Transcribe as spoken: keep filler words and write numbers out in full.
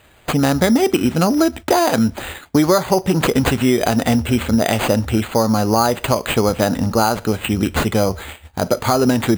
Party member, maybe even a Lib Dem. We were hoping to interview an M P from the S N P for my live talk show event in Glasgow a few weeks ago, uh, but parliamentary